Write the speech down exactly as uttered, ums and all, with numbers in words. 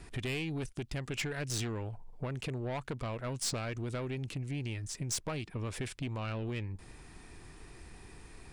Today, with the temperature at zero, one can walk about outside without inconvenience in spite of a fifty-mile wind.